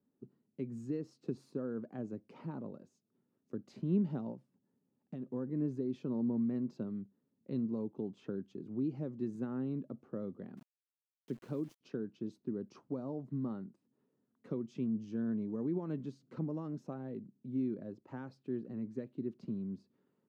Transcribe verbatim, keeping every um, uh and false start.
exists to serve as a catalyst for team health and organizational momentum in local churches. We have designed a program to coach churches through a twelve-month coaching journey where we want to just come alongside you as pastors and executive teams